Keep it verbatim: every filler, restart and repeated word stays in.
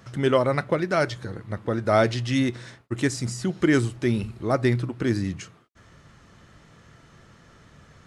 que melhorar na qualidade, cara. Na qualidade de... Porque, assim, se o preso tem lá dentro do presídio